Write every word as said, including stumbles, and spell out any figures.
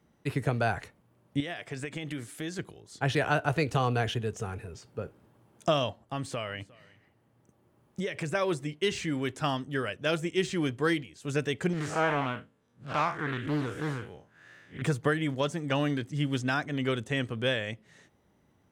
He could come back. Yeah, because they can't do physicals. Actually, I, I think Tom actually did sign his, but... Oh, I'm sorry. sorry. Yeah, because that was the issue with Tom. You're right. That was the issue with Brady's, was that they couldn't decide on a doctor to do the physical. Because Brady wasn't going to... He was not going to go to Tampa Bay.